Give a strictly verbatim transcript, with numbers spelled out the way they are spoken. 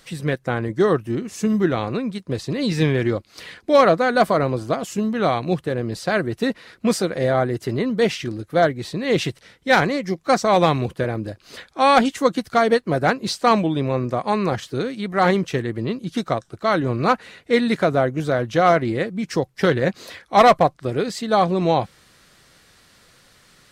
hizmetlerini gördüğü Sümbül Ağa'nın gitmesine izin veriyor. Bu arada laf aramızda Sümbül Ağa muhteremin serveti Mısır eyaletinin beş yıllık vergisine eşit. Yani cukka sağlam muhteremde. Ağa hiç vakit kaybetmeden İstanbul limanında anlaştığı İbrahim Çelebi'nin iki katlı kalyonuna elli kadar güzel cariye, birçok köle, Arap atları, silahlı muhafız